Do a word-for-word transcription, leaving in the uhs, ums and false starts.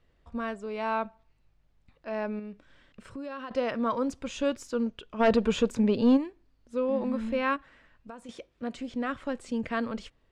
mal so, ja, ähm, früher hat er immer uns beschützt und heute beschützen wir ihn, so mhm. ungefähr. Was ich natürlich nachvollziehen kann und ich